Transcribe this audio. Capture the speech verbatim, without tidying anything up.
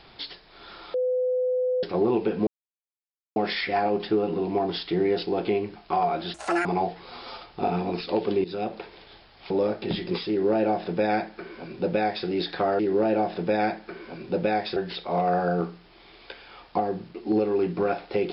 a little bit more, more shadow to it, a little more mysterious looking. Oh, just phenomenal. Uh, let's open these up. Look, as you can see right off the bat, the backs of these cards, right off the bat, the backs are are literally breathtaking.